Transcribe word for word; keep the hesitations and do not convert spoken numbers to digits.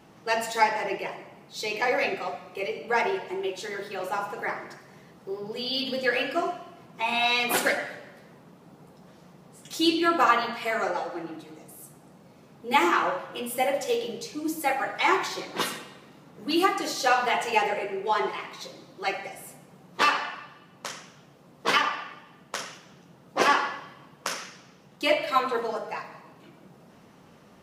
Let's try that again. Shake out your ankle, get it ready, and make sure your heel's off the ground. Lead with your ankle, and scrape. Keep your body parallel when you do this. Now, instead of taking two separate actions, we have to shove that together in one action, like this. Out, out, out. Get comfortable with that.